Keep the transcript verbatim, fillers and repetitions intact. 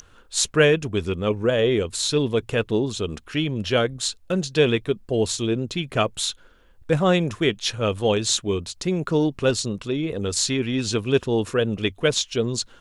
spread with an array of silver kettles and cream jugs and delicate porcelain teacups, behind which her voice would tinkle pleasantly in a series of little friendly questions